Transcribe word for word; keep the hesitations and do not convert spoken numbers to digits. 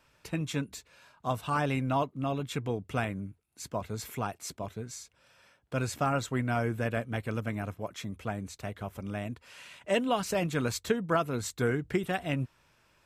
contingent of highly knowledgeable plane spotters, flight spotters. But as far as we know, they don't make a living out of watching planes take off and land. In Los Angeles, two brothers do, Peter and